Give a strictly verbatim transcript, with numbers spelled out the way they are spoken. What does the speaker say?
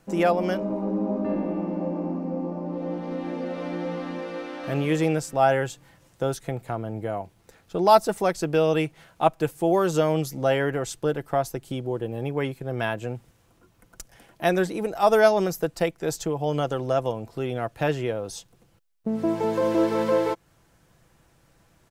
the element. And using the sliders, those can come and go. So lots of flexibility, up to four zones layered or split across the keyboard in any way you can imagine. And there's even other elements that take this to a whole nother level, including arpeggios.